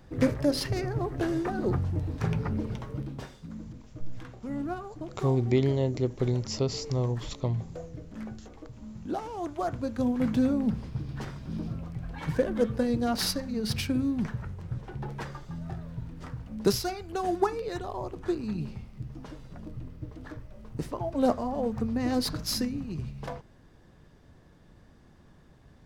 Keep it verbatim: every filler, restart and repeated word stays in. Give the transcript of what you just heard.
Колыбельная для принцесс на русском. Lord, what we're gonna do if everything I say is true? This ain't no way it ought to be. If only all the mass could see.